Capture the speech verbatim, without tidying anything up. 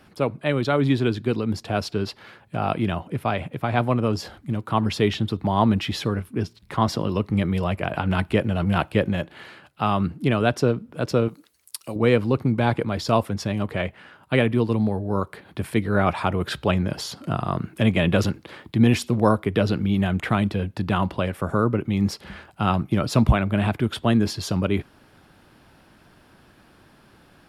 So anyways, I always use it as a good litmus test as, uh, you know, if I if I have one of those, you know, conversations with mom and she sort of is constantly looking at me like I, I'm not getting it, I'm not getting it. Um, you know, that's a that's a, a way of looking back at myself and saying, okay, I got to do a little more work to figure out how to explain this. Um, and again, it doesn't diminish the work. It doesn't mean I'm trying to to downplay it for her, but it means, um, you know, at some point I'm going to have to explain this to somebody.